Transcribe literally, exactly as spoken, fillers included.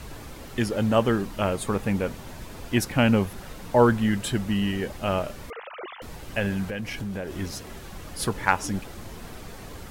is another uh, sort of thing that is kind of argued to be uh, an invention that is surpassing